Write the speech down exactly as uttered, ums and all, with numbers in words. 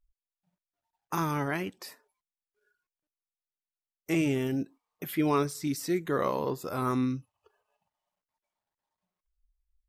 All right. And if you want to see Sig Girls, um,